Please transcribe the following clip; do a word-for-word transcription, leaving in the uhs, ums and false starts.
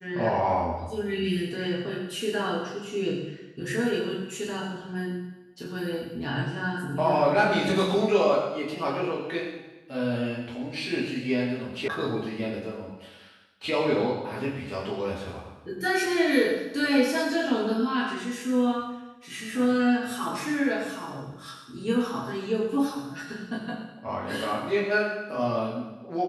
是哦。节日里对，会去到出去，有时候也会去到和他们就会聊一下怎么样。哦，那你这个工作也挺好，就是说跟呃同事之间这种客户之间的这种交流还是比较多的，是吧？但是对，像这种的话，只是说只是说好是好好也有好的，也有不好的。啊，有道理。那呃，我